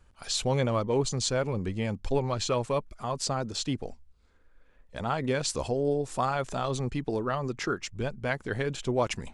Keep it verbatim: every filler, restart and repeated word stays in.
I swung into my bosun saddle and began pulling myself up outside the steeple. And I guess the whole five thousand people around the church bent back their heads to watch me.